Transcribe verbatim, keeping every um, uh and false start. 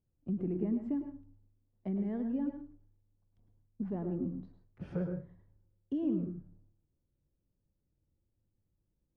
אינטליגנציה, אנרגיה ואמינות. יפה. אם